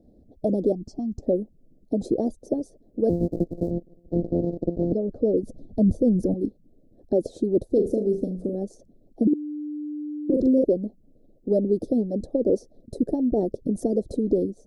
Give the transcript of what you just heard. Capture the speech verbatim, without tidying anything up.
and again thanked her, and she asks us whether our clothes and things only, as she would fix everything for us, and would live in, when we came and told us to come back inside of two days.